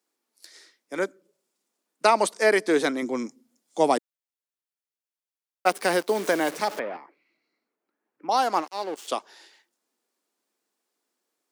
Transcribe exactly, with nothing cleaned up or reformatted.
Ja nyt tämä on musta erityisen niin kuin kova. Eivätkä he tunteneet häpeää. Maailman alussa